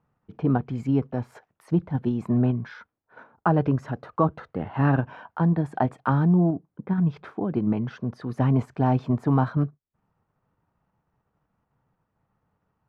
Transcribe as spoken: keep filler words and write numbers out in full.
thematisiert das Zwitterwesen Mensch. Allerdings hat Gott, der Herr, anders als Anu, gar nicht vor, den Menschen zu seinesgleichen zu machen.